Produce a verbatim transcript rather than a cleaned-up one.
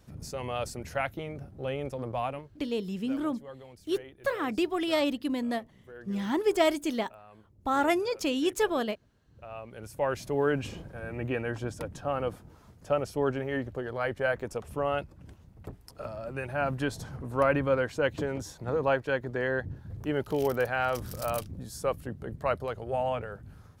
some uh, some tracking lanes on the bottom. Living room ഇത്ര അടിപൊളിയായിരിക്കുമെന്ന് ഞാൻ വിചാരിച്ചില്ല. പറഞ്ഞു ചെയ്യിച്ച പോലെ. Um, and as far as storage, and again, there's just a ton of ton of storage in here. You can put your life jackets up front, uh, then have just a variety of other sections. Another life jacket there. Even cooler, they have uh, stuff you probably put like a wallet or